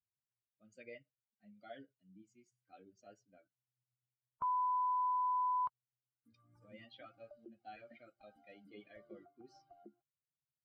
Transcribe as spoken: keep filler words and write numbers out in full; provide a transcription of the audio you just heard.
Once again, I'm Carl and this is Carl Sal's Vlog. So ayan, shoutout muna tayo. Shoutout kay J R Corpus.